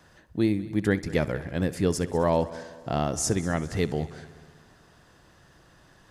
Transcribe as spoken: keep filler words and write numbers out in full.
We we drink together, and it feels like we're all uh, sitting around a table